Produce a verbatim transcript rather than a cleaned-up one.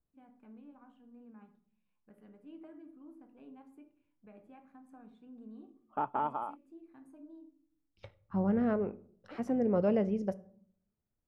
انت هتكملي العشرة جنيه اللي معاكي. بس لما تيجي تاخدي الفلوس هتلاقي نفسك بعتيها بخمسة وعشرين جنيه، فانت كسبتي خمسة جنيه. هو انا حاسه ان الموضوع لذيذ، بس